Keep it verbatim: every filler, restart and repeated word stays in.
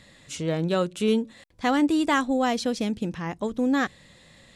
主持人佑君，台湾第一大户外休闲品牌欧都娜